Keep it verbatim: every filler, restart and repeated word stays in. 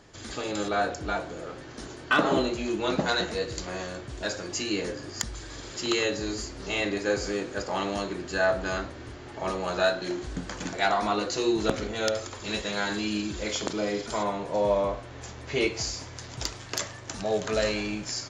clean a lot, lot better. I only use one kind of edges, man. That's them T-edges. T-edges and this, that's it. That's the only one to get the job done. The only ones I do. I got all my little tools up in here. Anything I need, extra blades, comb, or picks, more blades,